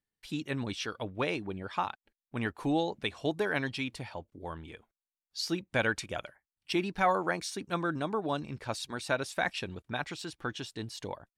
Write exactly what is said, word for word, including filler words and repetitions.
heat and moisture away when you're hot. When you're cool, they hold their energy to help warm you. Sleep better together. J D Power ranks Sleep Number number one in customer satisfaction with mattresses purchased in-store.